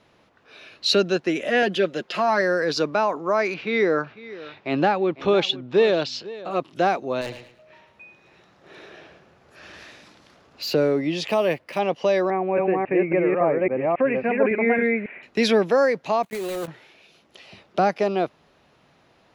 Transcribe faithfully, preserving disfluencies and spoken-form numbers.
so that the edge of the tire is about right here, and that would push this up that way. So you just gotta kind of play around with it until you get it right. But it's pretty simple to use. These were very popular back in the